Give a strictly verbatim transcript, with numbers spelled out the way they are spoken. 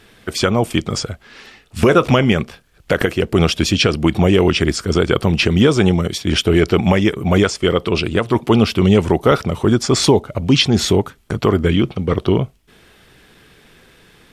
профессионал фитнеса. В этот момент, так как я понял, что сейчас будет моя очередь сказать о том, чем я занимаюсь, и что это моя, моя сфера тоже, я вдруг понял, что у меня в руках находится сок, обычный сок, который дают на борту